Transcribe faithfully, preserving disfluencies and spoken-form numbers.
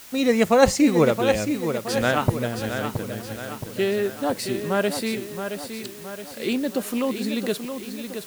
Είναι διαφορά σίγουρα πλέον. Και εντάξει, μ' αρέσει. Είναι το flow της Λίγκας.